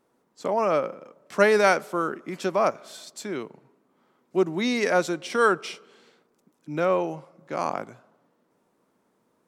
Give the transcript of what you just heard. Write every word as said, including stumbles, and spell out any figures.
So I want to pray that for each of us, too. Would we as a church know God?